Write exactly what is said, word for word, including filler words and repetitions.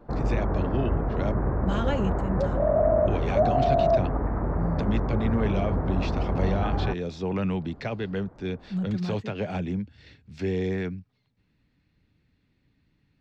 כי זה היה ברור. שהיה... מה ראיתם? הוא היה הגאון של הכיתה. תמיד פנינו אליו באשת החוויה שיעזור לנו, בעיקר באמת במקצועות הריאליים, ו...